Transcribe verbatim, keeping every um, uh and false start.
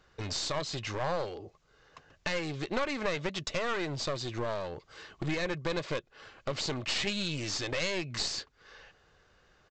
and sausage roll. A, not even a vegetarian sausage roll, with the added benefit of some cheese and eggs.